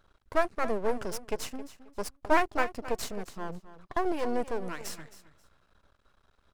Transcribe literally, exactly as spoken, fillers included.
Grandmother Winkle's kitchen was quite like the kitchen at home, only a little nicer.